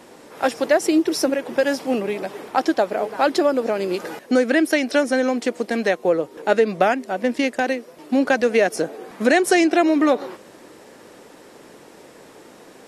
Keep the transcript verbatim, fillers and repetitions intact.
Aș putea să intru să-mi recuperez bunurile. Atâta vreau. Altceva nu vreau nimic. Noi vrem să intrăm să ne luăm ce putem de acolo. Avem bani, avem fiecare munca de o viață. Vrem să intrăm în bloc.